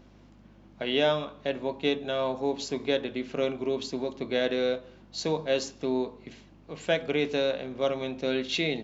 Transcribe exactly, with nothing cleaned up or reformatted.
A young advocate now hopes to get the different groups to work together so as to effect greater environmental change.